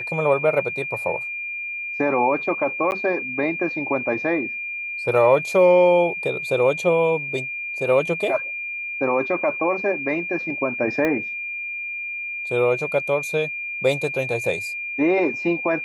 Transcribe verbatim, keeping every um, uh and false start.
que me lo vuelve a repetir, por favor. cero ocho catorce veinte cincuenta y seis. cero ocho, ¿qué? cero ocho, veinte, cero ocho ¿qué? cero ocho catorce veinte cincuenta y seis. cero ocho catorce veinte treinta y seis. Sí, cincuenta.